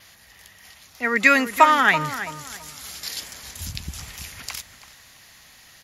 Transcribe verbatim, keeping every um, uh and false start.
And we're doing, we're doing fine. fine.